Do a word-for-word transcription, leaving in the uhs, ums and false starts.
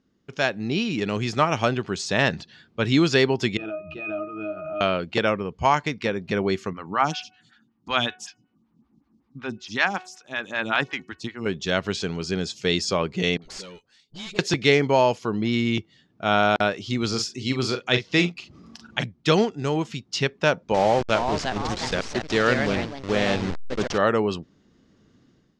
with that knee, you know, he's not a hundred percent, but he was able to get get out of the uh, get out of the pocket, get get away from the rush. But the Jeffs, and and I think particularly Jefferson was in his face all game, so he gets a game ball for me. Uh, he was a, he was a, I think I don't know if he tipped that ball that was intercepted, Darren, when when Fajardo was